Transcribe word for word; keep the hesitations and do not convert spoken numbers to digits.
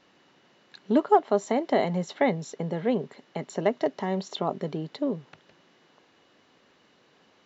Look out for Santa and his friends in the rink at selected times throughout the day too.